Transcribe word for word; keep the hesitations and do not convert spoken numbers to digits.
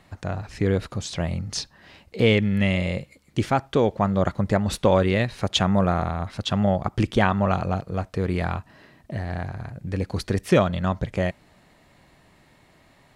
Theory of Constraints, e eh, di fatto quando raccontiamo storie facciamo la, facciamo, applichiamo la, la, la teoria eh, delle costrizioni, no? Perché